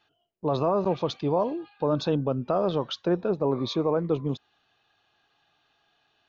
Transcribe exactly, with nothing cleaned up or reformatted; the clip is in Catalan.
Les dades del festival poden ser inventades o extretes de l'edició de l'any dos mil set.